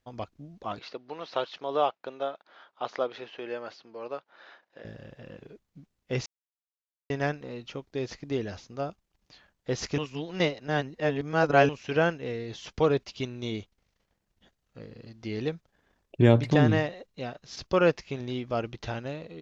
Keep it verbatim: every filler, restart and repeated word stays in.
Ama bak, bak işte bunun saçmalığı hakkında asla bir şey söyleyemezsin bu arada. Ee, eskiden e, çok da eski değil aslında. Eski uzun ne, ne yani uzun süren e, spor etkinliği e, diyelim. Bir Triatlon mu? tane ya spor etkinliği var bir tane.